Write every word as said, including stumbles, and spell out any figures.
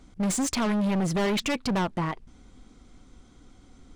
Missus Tellingham is very strict about that.